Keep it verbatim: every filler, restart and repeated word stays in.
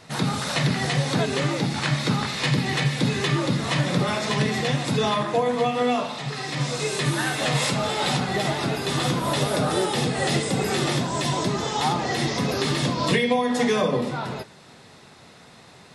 Congratulations to our fourth runner-up. Three more to go.